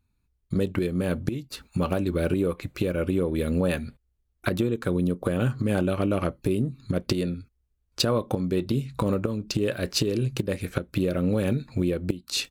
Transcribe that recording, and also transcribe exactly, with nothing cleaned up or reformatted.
me dwe me abic mwaka alip aryo ki pyera aryo wi ang'wen. Ajoli ka winyo kwena me aloka loka piny matin. Cawa kombedi kono dong tye acel ki dakika pyera ang'wen wi abic.